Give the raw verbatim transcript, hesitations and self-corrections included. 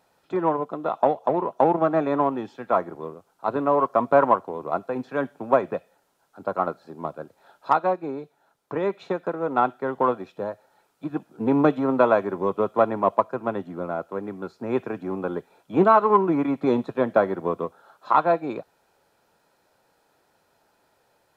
ನೋಡ್ಬೇಕಂದ್ರೆ ಅವ್ ಅವ್ರು ಅವ್ರ ಮನೇಲಿ ಏನೋ ಒಂದು ಇನ್ಸಿಡೆಂಟ್ ಆಗಿರ್ಬೋದು, ಅದನ್ನ ಅವರು ಕಂಪೇರ್ ಮಾಡ್ಕೋಬೋದು. ಅಂಥ ಇನ್ಸಿಡೆಂಟ್ ತುಂಬ ಇದೆ ಅಂತ ಕಾಣುತ್ತೆ ಸಿನಿಮಾದಲ್ಲಿ. ಹಾಗಾಗಿ ಪ್ರೇಕ್ಷಕರಿಗೆ ನಾನು ಕೇಳ್ಕೊಳ್ಳೋದಿಷ್ಟೇ, ಇದು ನಿಮ್ಮ ಜೀವನದಲ್ಲಿ ಆಗಿರ್ಬೋದು ಅಥವಾ ನಿಮ್ಮ ಪಕ್ಕದ ಮನೆ ಜೀವನ ಅಥವಾ ನಿಮ್ಮ ಸ್ನೇಹಿತರ ಜೀವನದಲ್ಲಿ ಏನಾದರೂ ಒಂದು ಈ ರೀತಿ ಇನ್ಸಿಡೆಂಟ್ ಆಗಿರ್ಬೋದು. ಹಾಗಾಗಿ